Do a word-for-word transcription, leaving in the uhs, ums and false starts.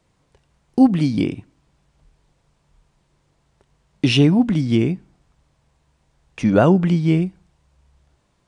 Oublier. J'ai oublié. Tu as oublié.